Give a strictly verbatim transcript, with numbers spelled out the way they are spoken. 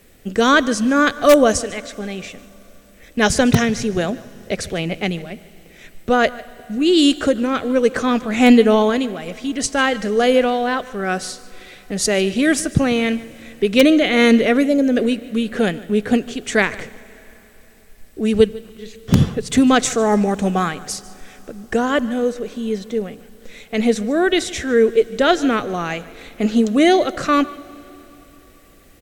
God does not owe us an explanation. Now, sometimes he will explain it anyway, but we could not really comprehend it all anyway. If he decided to lay it all out for us and say, here's the plan, beginning to end, everything in the we we couldn't. We couldn't keep track. We would just, it's too much for our mortal minds. But God knows what he is doing. And his word is true, it does not lie, and he will accomplish